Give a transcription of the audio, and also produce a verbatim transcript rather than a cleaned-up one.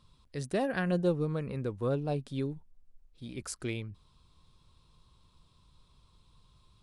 "Is there another woman in the world like you?" he exclaimed.